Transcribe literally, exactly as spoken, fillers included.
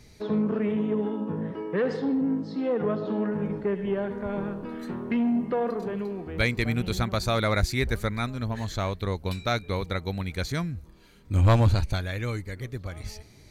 Es un río, es un cielo azul que viaja, pintor de nubes. veinte minutos han pasado la hora siete, Fernando, y nos vamos a otro contacto, a otra comunicación. Nos vamos hasta La Heroica, ¿qué te parece?